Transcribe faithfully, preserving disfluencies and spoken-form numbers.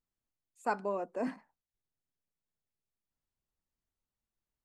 Sabota.